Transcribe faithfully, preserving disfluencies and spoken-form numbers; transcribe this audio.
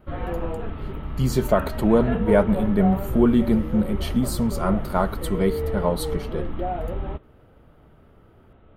Diese Faktoren werden in dem vorliegenden Entschließungsantrag zu Recht herausgestellt.